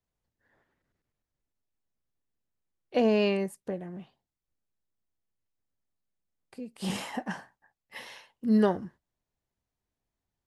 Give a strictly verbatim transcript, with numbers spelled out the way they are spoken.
Eh, espérame. ¿Qué queda? No.